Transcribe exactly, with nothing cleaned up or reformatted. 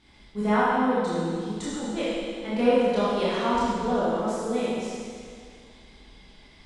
Without more ado, he took a whip and gave the donkey a hearty blow across the legs.